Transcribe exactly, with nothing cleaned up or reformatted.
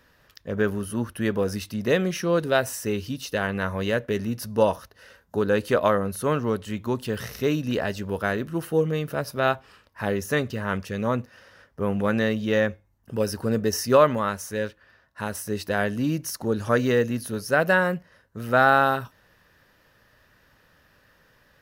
به وضوح توی بازیش دیده میشد و سه هیچ در نهایت به لیدز باخت. گلایی که آرونسون، رودریگو که خیلی عجیب و غریب رو فرم این فصل و هریسن که همچنان به عنوان یه بازیکن بسیار موثر هستش در لیدز، گل‌های لیدز رو زدن و